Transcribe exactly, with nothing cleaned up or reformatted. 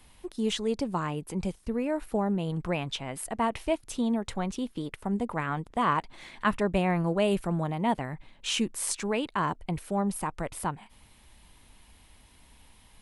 usually divides into three or four main branches about fifteen or twenty feet from the ground that, after bearing away from one another, shoot straight up and form separate summits.